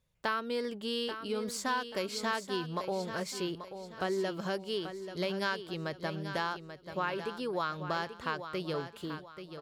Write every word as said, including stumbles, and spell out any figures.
ꯇꯥꯃꯤꯜꯒꯤ ꯌꯨꯝꯁꯥ ꯀꯩꯁꯥꯒꯤ ꯃꯑꯣꯡ ꯑꯁꯤ ꯄꯜꯂꯚꯒꯤ ꯂꯩꯉꯥꯛꯀꯤ ꯃꯇꯝꯗ ꯈ꯭ꯋꯥꯏꯗꯒꯤ ꯋꯥꯡꯕ ꯊꯥꯛꯇ ꯌꯧꯈꯤ꯫